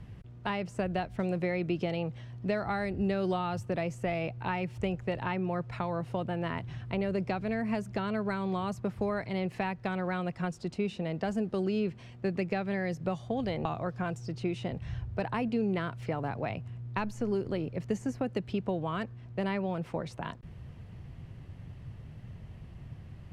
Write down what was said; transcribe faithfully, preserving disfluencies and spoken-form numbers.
I've said that from the very beginning. There are no laws that I say I think that I'm more powerful than that. I know the governor has gone around laws before and in fact gone around the Constitution and doesn't believe that the governor is beholden to law or Constitution. But I do not feel that way. Absolutely. If this is what the people want, then I will enforce that.